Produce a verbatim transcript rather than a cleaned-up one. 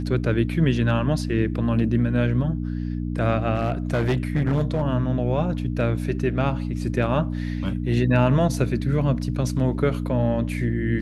toi tu as vécu, mais généralement c'est pendant les déménagements. Tu as vécu longtemps à un endroit, tu t'as fait tes marques, et cetera. Ouais. Et généralement, ça fait toujours un petit pincement au cœur quand tu